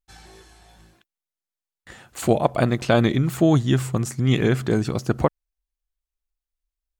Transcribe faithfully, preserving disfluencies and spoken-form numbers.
Vorab eine kleine Info hier von Slinny elf, der sich aus der